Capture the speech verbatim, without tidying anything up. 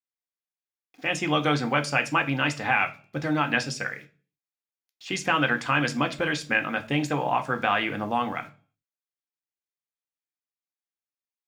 Fancy logos and websites might be nice to have, but they're not necessary. She's found that her time is much better spent on the things that will offer value in the long run.